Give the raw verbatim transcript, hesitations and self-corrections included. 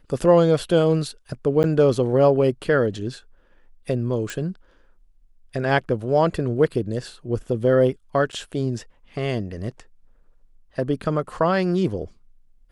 the throwing of stones at the windows of railway carriages in motion, an act of wanton wickedness with the very archfiend's hand in it, had become a crying evil,